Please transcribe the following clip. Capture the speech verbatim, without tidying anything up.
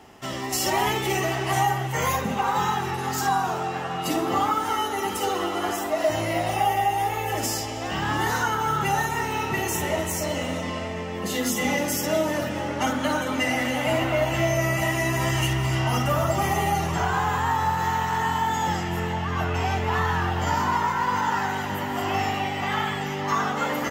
Just dancing with another man on the way home. I made my life.